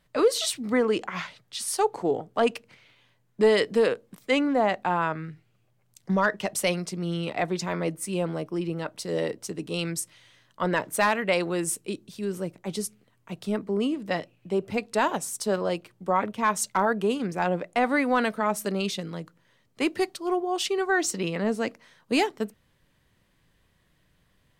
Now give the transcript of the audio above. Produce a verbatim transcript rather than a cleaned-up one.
it was just really uh, just so cool. Like the the thing that um, Mark kept saying to me every time I'd see him, like leading up to to the games on that Saturday, was he was like, I just I can't believe that they picked us to like broadcast our games out of everyone across the nation. Like they picked Little Walsh University, and I was like, well, yeah, that's.